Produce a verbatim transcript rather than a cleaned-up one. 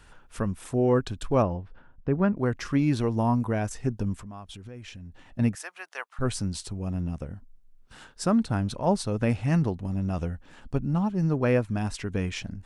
From four to twelve, they went where trees or long grass hid them from observation, and exhibited their persons to one another. Sometimes also they handled one another, but not in the way of masturbation.